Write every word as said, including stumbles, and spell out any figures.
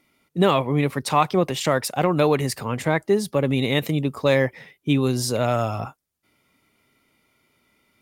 No, I mean, if we're talking about the Sharks, I don't know what his contract is, but I mean, Anthony Duclair, he was, uh,